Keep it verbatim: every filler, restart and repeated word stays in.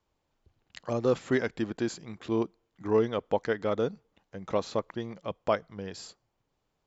Other free activities include growing a pocket garden and constructing a pipe maze.